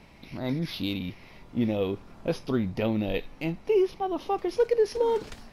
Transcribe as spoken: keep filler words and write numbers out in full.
Man, you shitty. You know, that's three donut. And these motherfuckers, look at this little...